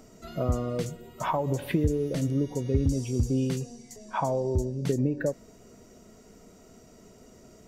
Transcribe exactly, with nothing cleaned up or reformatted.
uh, how the feel and look of the image will be, how the makeup